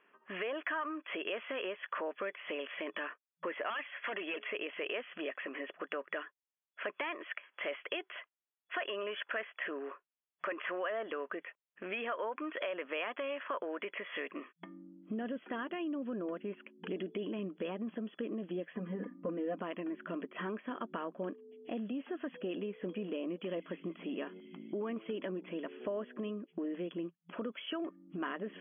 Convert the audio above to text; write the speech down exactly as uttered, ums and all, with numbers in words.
Velkommen til S A S Corporate Sales Center. Hos os får du hjælp til S A S virksomhedsprodukter. For dansk, tast et. For English, press to. Kontoret er lukket. Vi har åbent alle hverdage fra otte til sytten. Når du starter i Novo Nordisk, bliver du del af en verdensomspændende virksomhed, hvor medarbejdernes kompetencer og baggrund er lige så forskellige som de lande, de repræsenterer. Uanset om vi taler forskning, udvikling, produktion, markedsføring